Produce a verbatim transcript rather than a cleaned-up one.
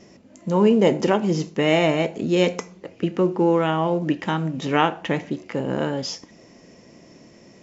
knowing that drugs is bad yet people go around become drug traffickers